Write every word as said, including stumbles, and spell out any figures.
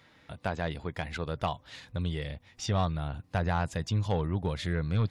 呃，大家也会感受得到。那么也希望呢，大家在今后如果是没有